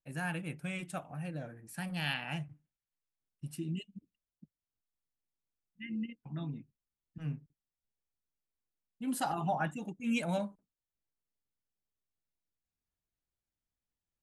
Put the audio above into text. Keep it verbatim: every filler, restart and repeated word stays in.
phải ra đấy phải thuê trọ hay là phải xa nhà ấy, thì chị nên nên nên học đâu nhỉ? Ừ. Nhưng sợ họ chưa có kinh nghiệm không?